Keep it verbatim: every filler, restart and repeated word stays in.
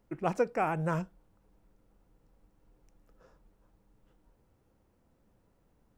หยุดราชการนะ